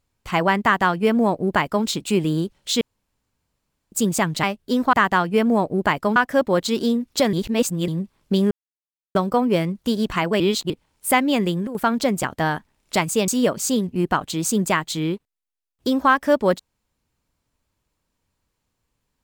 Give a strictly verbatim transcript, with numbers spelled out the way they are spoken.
台湾大道约莫五百公尺距离，是镜像斋樱花大道约莫五百公阿科伯之音镇离梅斯尼林明龙公园第一排位日三面临路方正角的，展现稀有性与保值性价值。樱花科伯